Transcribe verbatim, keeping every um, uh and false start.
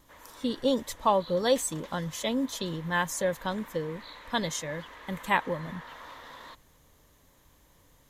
He inked Paul Gulacy on Shang-Chi, Master of Kung Fu, Punisher, and Catwoman.